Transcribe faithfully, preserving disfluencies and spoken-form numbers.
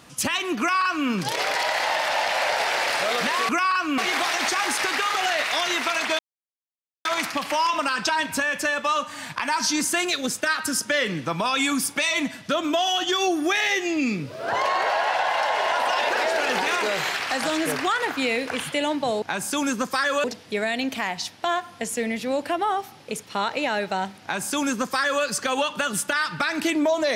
Ten grand! Well, now, grand! You've got the chance to double it. All you've got to do is perform on our giant turntable, and as you sing, it will start to spin. The more you spin, the more you win! As long as one of you is still on board. As soon as the fireworks... You're earning cash, but as soon as you all come off, it's party over. As soon as the fireworks go up, they'll start banking money.